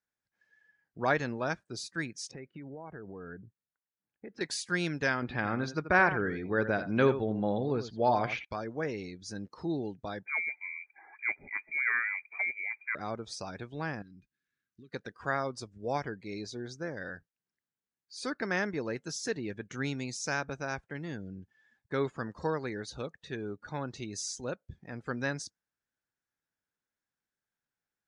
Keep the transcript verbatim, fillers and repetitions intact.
Right and left the streets take you waterward. Its extreme downtown is the Battery, where that noble mole is washed by waves and cooled by out of sight of land. Look at the crowds of water-gazers there. Circumambulate the city of a dreamy Sabbath afternoon. Go from Corlier's Hook to Coenties Slip, and from thence